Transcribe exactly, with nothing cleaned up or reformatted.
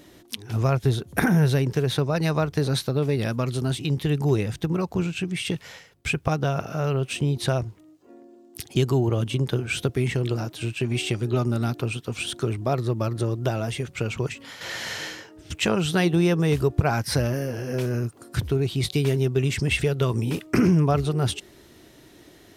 warty zainteresowania, warty zastanowienia. Bardzo nas intryguje. W tym roku rzeczywiście przypada rocznica jego urodzin, to już sto pięćdziesiąt lat. Rzeczywiście wygląda na to, że to wszystko już bardzo, bardzo oddala się w przeszłość. Wciąż znajdujemy jego prace, których istnienia nie byliśmy świadomi. Bardzo nas